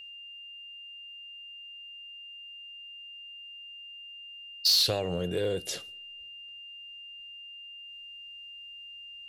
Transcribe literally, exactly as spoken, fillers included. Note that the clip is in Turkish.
Sarmaydı, evet.